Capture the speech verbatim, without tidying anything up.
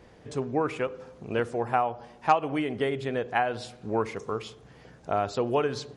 to worship, and therefore how, how do we engage in it as worshipers? Uh, so what is